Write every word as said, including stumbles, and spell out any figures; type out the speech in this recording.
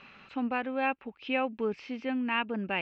सम्बारुआ फुख्रियाव बोरसिजों ना बोनबाय।